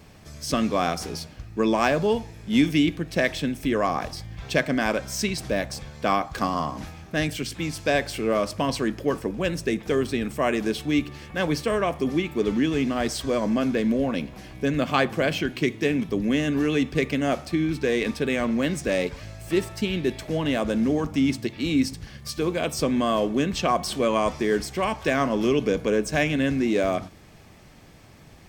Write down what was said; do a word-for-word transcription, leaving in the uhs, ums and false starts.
Sunglasses. Reliable U V protection for your eyes. Check them out at C specs dot com. Thanks for SpeedSpecs for a sponsor report for Wednesday, Thursday, and Friday this week. Now, we started off the week with a really nice swell Monday morning. Then the high pressure kicked in with the wind really picking up Tuesday and today on Wednesday. fifteen to twenty out of the northeast to east. Still got some uh, wind chop swell out there. It's dropped down a little bit, but it's hanging in the... Uh,